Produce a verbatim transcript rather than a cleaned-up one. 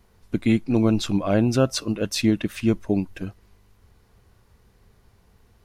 Begegnungen zum Einsatz und erzielte vier Punkte.